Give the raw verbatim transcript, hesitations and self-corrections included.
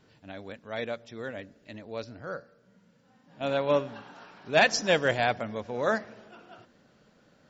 And I went right up to her, and, I, and it wasn't her. I thought, well, that's never happened before.